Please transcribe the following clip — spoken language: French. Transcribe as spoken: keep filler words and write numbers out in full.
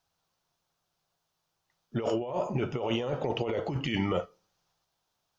Le roi ne peut rien contre la coutume.